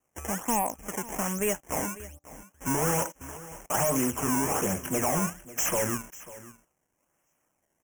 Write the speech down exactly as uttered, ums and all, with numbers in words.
de har på ditt samvete? Nu har vi kommunicerat med dem som